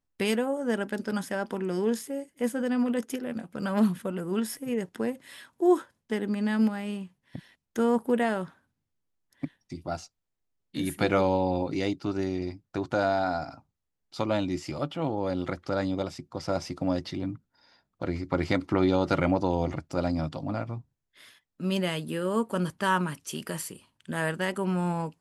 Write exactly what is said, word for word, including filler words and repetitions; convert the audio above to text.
pero de repente uno se va por lo dulce, eso tenemos los chilenos, pues nos vamos por lo dulce y después, uh, terminamos ahí todos curados. Sí, pasa. Y Sí. pero, ¿y ahí tú te, te gusta solo en el dieciocho o el resto del año con las cosas así como de chileno? Por, ej- por ejemplo, yo terremoto el resto del año no tomo, la verdad. Mira, yo cuando estaba más chica, sí. La verdad, como